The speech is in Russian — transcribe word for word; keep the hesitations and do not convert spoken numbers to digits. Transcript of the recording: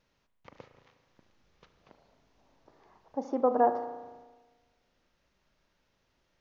спасибо брат